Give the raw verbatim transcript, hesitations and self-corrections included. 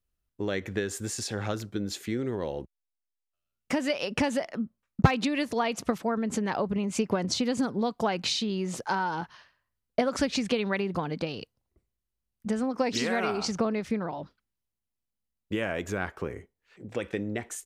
like this. This is her husband's funeral. Because because by Judith Light's performance in that opening sequence, she doesn't look like she's. Uh, it looks like she's getting ready to go on a date. Doesn't look like she's yeah. ready. She's going to a funeral. Yeah, exactly. Like the next